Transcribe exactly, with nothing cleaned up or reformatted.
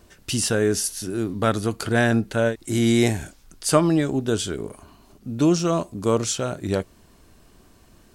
Pisa jest bardzo kręta i co mnie uderzyło? Dużo gorsza jak